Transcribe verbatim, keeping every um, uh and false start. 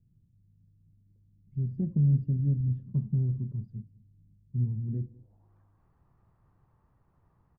Je sais combien ces yeux disent franchement votre pensée. Vous m'en voulez.